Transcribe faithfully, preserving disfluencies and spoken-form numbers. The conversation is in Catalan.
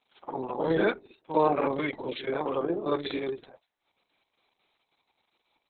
com la boira, poden reduir considerablement la visibilitat.